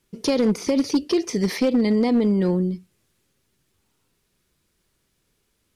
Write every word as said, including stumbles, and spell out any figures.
Nekkren-d tal tikkelt deffir n Nna Mennun.